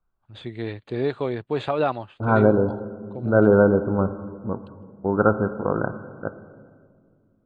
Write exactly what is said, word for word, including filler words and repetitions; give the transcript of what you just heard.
Así que te dejo y después hablamos. Te Ah, dale, digo cómo dale, fue. dale, Tomás. Bueno, pues gracias por hablar. Dale.